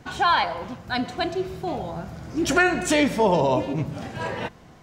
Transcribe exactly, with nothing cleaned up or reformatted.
Child, I'm twenty-four. twenty-four?